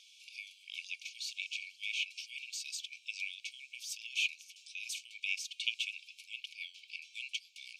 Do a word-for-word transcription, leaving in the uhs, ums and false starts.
Our electricity generation training system is an alternative solution for classroom-based teaching of wind power and wind turbines.